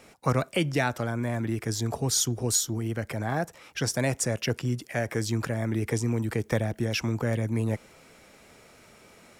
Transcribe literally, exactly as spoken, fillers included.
arra egyáltalán ne emlékezzünk hosszú-hosszú éveken át, és aztán egyszer csak így elkezdjünk rá emlékezni mondjuk egy terápiás munka eredmények.